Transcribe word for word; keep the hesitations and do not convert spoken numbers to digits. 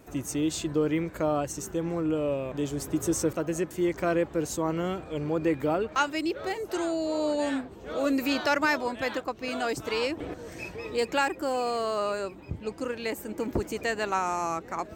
și dorim ca sistemul de justiție să trateze fiecare persoană în mod egal. Am venit pentru un viitor mai bun pentru copiii noștri. E clar că lucrurile sunt împuțite de la cap.